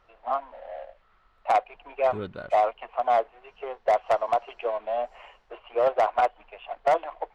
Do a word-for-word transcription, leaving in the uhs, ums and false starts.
من تبریک میگم در کسان عزیزی که در سلامت جامعه بسیار زحمت میکشن. بله خب